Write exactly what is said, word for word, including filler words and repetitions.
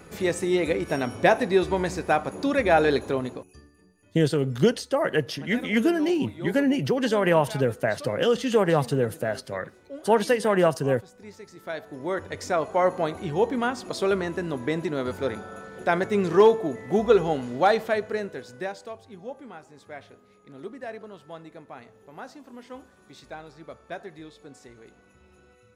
Fiesta llega y tan ampete Dios vos me setup para tu regalo electrónico. You know, so a good start that you're, you're going to need. You're going to need. Georgia's already off to their fast start. L S U's already off to their fast start. Florida State's already off to their... three sixty-five con Word, Excel, PowerPoint y Hopi más para solamente noventa y nueve florín. También tienen Roku, Google Home, Wi-Fi printers, desktops y Hopi más en special. Y no olvidar nos bondi campaña. Para más información, visitanos en better deals punto c a.